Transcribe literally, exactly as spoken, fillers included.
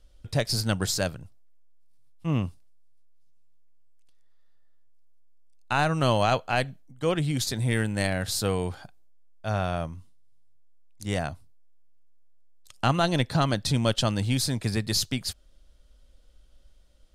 Texas number seven. Hmm. I don't know. I I go to Houston here and there, so um, yeah. I'm not going to comment too much on the Houston because it just speaks